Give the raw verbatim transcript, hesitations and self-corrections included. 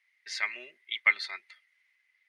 Samu y Palo Santo.